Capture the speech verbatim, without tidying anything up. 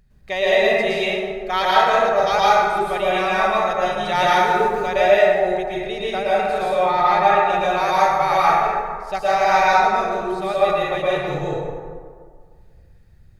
कयल जे कातर तथा परिणाम प्रति जागरूक करय पितृतंत्र सँ बाहर निकललाक बाद सकारात्मक रूप सँ देखबैत हो।